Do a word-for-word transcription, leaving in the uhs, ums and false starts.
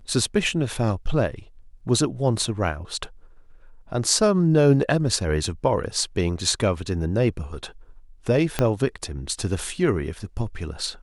Suspicion of foul play was at once aroused, and some known emissaries of Boris being discovered in the neighbourhood, they fell victims to the fury of the populace.